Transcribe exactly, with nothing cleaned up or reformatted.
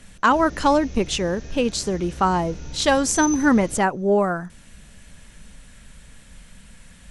Our colored picture, page thirty-five, shows some hermits at war.